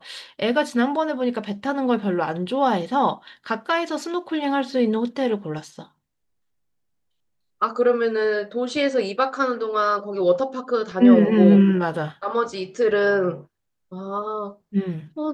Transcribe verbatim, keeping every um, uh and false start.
애가 지난번에 보니까 배 타는 걸 별로 안 좋아해서 가까이서 스노클링 할 수 있는 호텔을 골랐어. 아, 그러면은 도시에서 이 박 하는 동안 거기 워터파크 음, 음, 다녀오고, 음, 맞아. 나머지 이틀은, 아, 어, 음.